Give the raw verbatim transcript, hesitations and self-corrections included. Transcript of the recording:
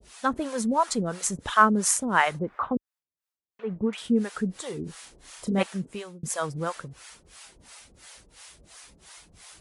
Nothing was wanting on Missus Palmer's side that constantly good humour could do to make them feel themselves welcome.